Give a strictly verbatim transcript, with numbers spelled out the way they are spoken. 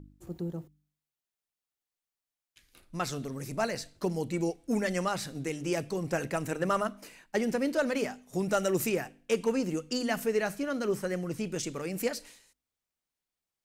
futuro. Más asuntos municipales. Con motivo un año más del Día contra el Cáncer de Mama, Ayuntamiento de Almería, Junta de Andalucía, Ecovidrio y la Federación Andaluza de Municipios y Provincias